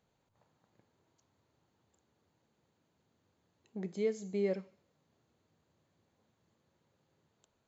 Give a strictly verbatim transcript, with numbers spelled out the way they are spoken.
где сбер